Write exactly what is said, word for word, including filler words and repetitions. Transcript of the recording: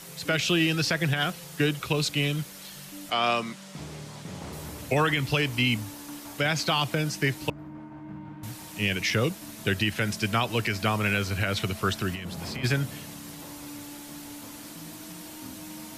especially in the second half. Good, close game. Um, Oregon played the best offense they've played, and it showed. Their defense did not look as dominant as it has for the first three games of the season.